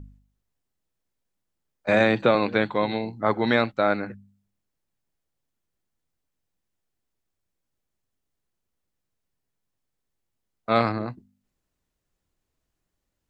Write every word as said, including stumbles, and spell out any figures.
É, então não tem como argumentar, né? Aham.